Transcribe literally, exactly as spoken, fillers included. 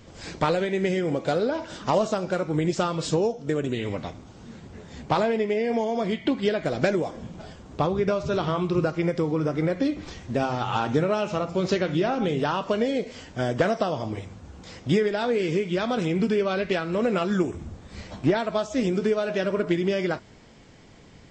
පළවෙනි මෙහෙයුම කළා අවසන් කරපු මිනිසාම ෂෝක් දෙවෙනි මෙහෙයුමටත්. පළවෙනි මෙහෙයුම ඔහම හිට්ටු කියලා කළා බැලුවා. පහුගිය දවස්වල හාමුදුරු දකින්න නැති ඕගොල්ලෝ දකින්න නැති ජෙනරාල් සරත් ෆොන්සේකා ගියා මේ යාපනයේ ජනතාව හමු වෙන. ගිය වෙලාවේ එහෙ ගියාම හින්දු දේවාලයට යන්න ඕනේ නල්ලූරු. ගියාට පස්සේ හින්දු දේවාලයට යනකොට පිරිමියාගේ